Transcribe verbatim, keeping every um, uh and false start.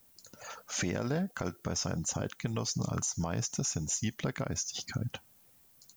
Fehrle galt bei seinen Zeitgenossen als Meister sensibler Geistigkeit.